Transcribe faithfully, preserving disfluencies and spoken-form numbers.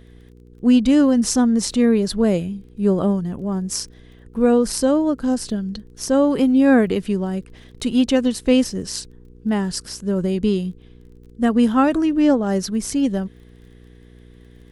We do in some mysterious way, you'll own at once, grow so accustomed, so inured, if you like, to each other's faces, masks though they be, that we hardly realize we see them.